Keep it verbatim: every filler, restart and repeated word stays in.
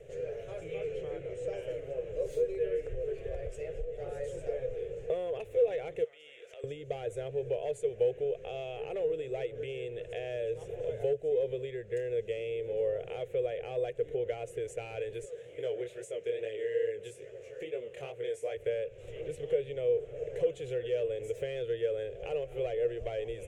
Um, I feel like I could be a lead by example, but also vocal. Uh, I don't really like being as vocal of a leader during a game, or I feel like I like to pull guys to the side and just, you know, whisper something in their ear and just feed them confidence like that. Just because, you know, coaches are yelling, the fans are yelling, I don't feel like everybody needs